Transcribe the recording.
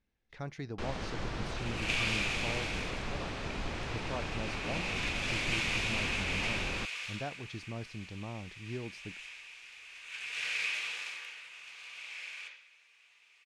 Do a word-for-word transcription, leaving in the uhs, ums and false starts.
country, the wants of the consumer becoming the quality of the product. The product most wanted is which is most in demand, and that which is most in demand yields the